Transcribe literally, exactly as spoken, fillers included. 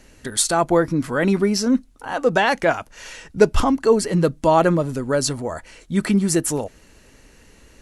or stop working for any reason, I have a backup. The pump goes in the bottom of the reservoir. You can use its little